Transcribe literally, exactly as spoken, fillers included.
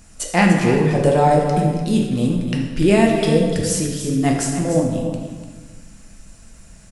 Andrew had arrived in the evening and Pierre came to see him next morning.